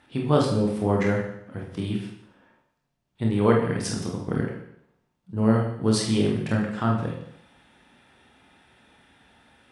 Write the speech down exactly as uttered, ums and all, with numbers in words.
He was no forger or thief, in the ordinary sense of the word, nor was he a returned convict.